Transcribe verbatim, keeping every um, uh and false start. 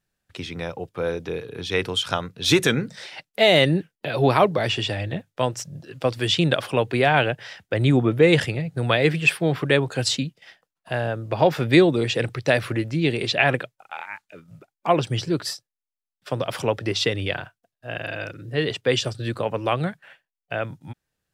verkiezingen op uh, de zetels gaan zitten. En uh, hoe houdbaar ze zijn. Hè? Want wat we zien de afgelopen jaren bij nieuwe bewegingen, ik noem maar eventjes Forum voor Democratie, uh, behalve Wilders en de Partij voor de Dieren is eigenlijk uh, alles mislukt van de afgelopen decennia. Uh, de S P staat natuurlijk al wat langer. Um,